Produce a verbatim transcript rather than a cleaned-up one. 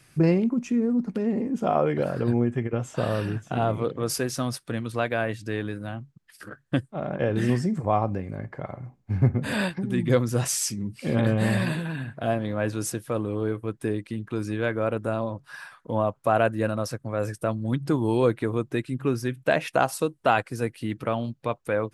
Bem contigo também, sabe, cara? Muito engraçado, Ah, vo- assim. vocês são os primos legais deles, né? Ah, é, eles nos invadem, né, cara? Digamos assim. É, Ai, amigo, mas você falou, eu vou ter que, inclusive, agora dar um- uma paradinha na nossa conversa que está muito boa, que eu vou ter que, inclusive, testar sotaques aqui para um papel